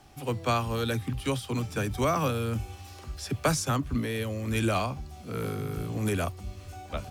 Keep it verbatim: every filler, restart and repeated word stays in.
Par euh, la culture sur notre territoire, euh, c'est pas simple, mais on est là, euh, on est là.